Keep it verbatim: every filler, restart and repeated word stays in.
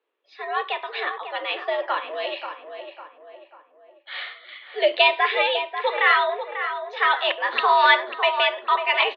ฉันว่าแกต้องหาออร์แกไนเซอร์ก่อนเว้ยหรือแกจะให้พวกเราชาวเอกละครไปเป็นออร์แกไนเซอร์